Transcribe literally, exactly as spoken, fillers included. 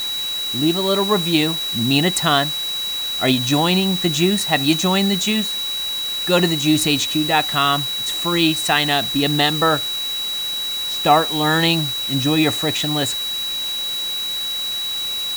Leave a little review. You mean a ton. Are you joining the Juice? Have you joined the Juice? Go to the juice H Q dot com. It's free. Sign up. Be a member. Start learning. Enjoy your frictionless